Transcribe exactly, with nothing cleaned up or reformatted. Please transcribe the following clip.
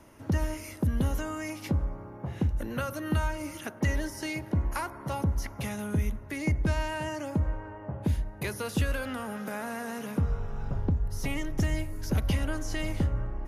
Day, another week, another night, I didn't sleep. I thought together we'd be better. Guess I should've known better. Seeing things I can't unsee.